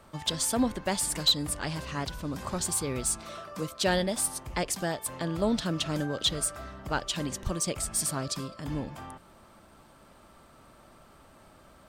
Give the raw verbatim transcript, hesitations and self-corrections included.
of just some of the best discussions I have had from across the series with journalists, experts and long-time China watchers about Chinese politics, society and more.